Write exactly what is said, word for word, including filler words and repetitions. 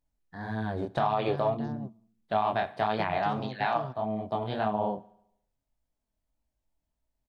อ่าอยู่จอได้ได้อยู่ตรงได้จอแบบจอใหญ่เรามีแล้วจอตรงตรงที่เรา